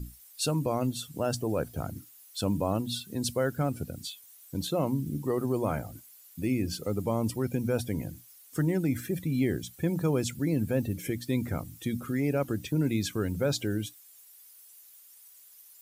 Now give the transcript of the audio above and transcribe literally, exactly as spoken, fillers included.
Some bonds last a lifetime. Some bonds inspire confidence. And some you grow to rely on. These are the bonds worth investing in. For nearly fifty years, PIMCO has reinvented fixed income to create opportunities for investors